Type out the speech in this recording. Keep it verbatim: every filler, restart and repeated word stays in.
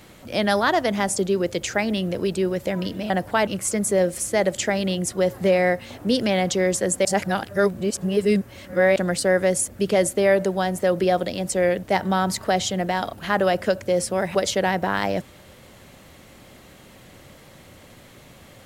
And a lot of it has to do with the training that we do with their meat man, a quite extensive set of trainings with their meat managers as their customer service, because they're the ones that will be able to answer that mom's question about how do I cook this or what should I buy.